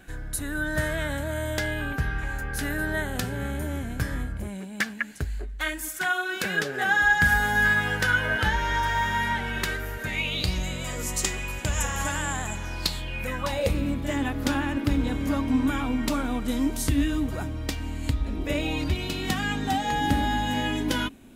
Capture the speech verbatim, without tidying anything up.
Too late, too late. And so you know the way it feels to cry, the way that I cried when you broke my world in two. And baby,